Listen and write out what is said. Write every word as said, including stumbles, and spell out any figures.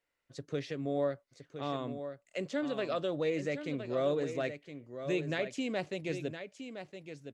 to push it more, to push um, it more. In terms um, of like other ways that can, like grow is like can grow the Ignite like, team, I think is the Ignite team, I think is the